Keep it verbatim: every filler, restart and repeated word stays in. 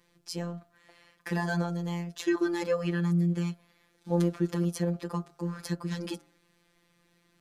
했지요. 그러던 어느 날 출근하려고 일어났는데 몸이 불덩이처럼 뜨겁고 자꾸 현기